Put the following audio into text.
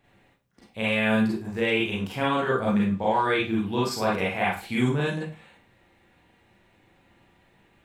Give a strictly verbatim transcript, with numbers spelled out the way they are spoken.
and they encounter a Minbari who looks like a half-human,